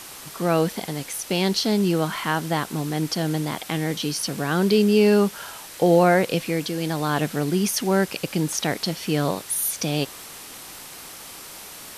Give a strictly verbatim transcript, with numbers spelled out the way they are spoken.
growth and expansion, you will have that momentum and that energy surrounding you. Or if you're doing a lot of release work, it can start to feel stale.